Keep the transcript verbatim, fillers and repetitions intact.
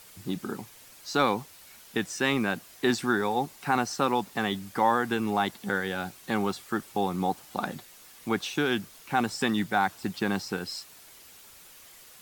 in Hebrew. So it's saying that Israel kind of settled in a garden-like area and was fruitful and multiplied, which should kind of send you back to Genesis